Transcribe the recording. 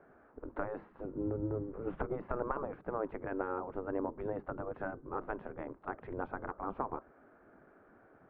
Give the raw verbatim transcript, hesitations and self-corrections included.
To jest, z drugiej strony mamy już w tym momencie grę na urządzenie mobilne, jest to The Witcher Adventure Game, tak, czyli nasza gra planszowa.